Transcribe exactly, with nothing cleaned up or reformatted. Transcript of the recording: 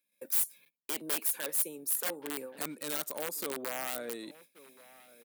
It makes her seem so real. And and that's also why